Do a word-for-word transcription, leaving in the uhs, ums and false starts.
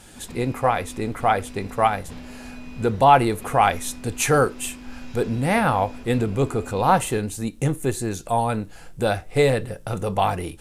In Christ, in Christ, in Christ. The body of Christ, the church. But now, in the book of Colossians, the emphasis on the head of the body.